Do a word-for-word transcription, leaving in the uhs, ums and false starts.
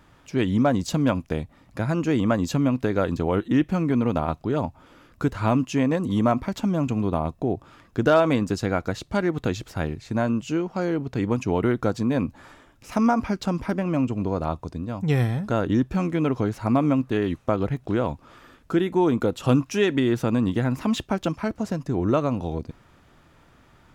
주에 이만 이천 명대, 그러니까 한 주에 이만 이천 명대가 이제 월 일평균으로 나왔고요. 그 다음 주에는 이만 팔천 명 정도 나왔고, 그 다음에 이제 제가 아까 십팔 일부터 이십사 일, 지난주 화요일부터 이번 주 월요일까지는 삼만 팔천팔백 명 정도가 나왔거든요. 예. 그러니까 일평균으로 거의 사만 명대에 육박을 했고요. 그리고 그러니까 전주에 비해서는 이게 한 삼십팔 점 팔 퍼센트 올라간 거거든요.